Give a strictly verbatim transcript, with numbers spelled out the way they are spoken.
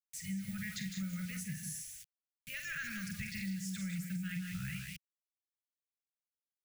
in order to grow our business. The other animal depicted in the story is the magpie.